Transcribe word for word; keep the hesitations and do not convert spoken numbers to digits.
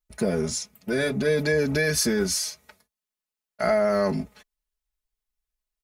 because this is um